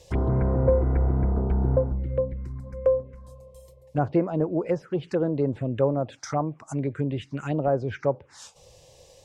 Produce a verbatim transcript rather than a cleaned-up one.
Nachdem eine U S-Richterin den von Donald Trump angekündigten Einreisestopp